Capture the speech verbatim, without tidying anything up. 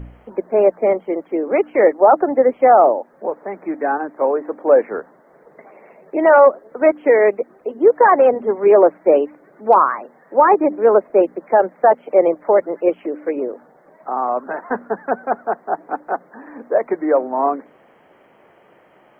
To pay attention to. Richard, welcome to the show. Well, thank you, Donna. It's always a pleasure. You know, Richard, you got into real estate. Why? Why did real estate become such an important issue for you? Um, that could be a long...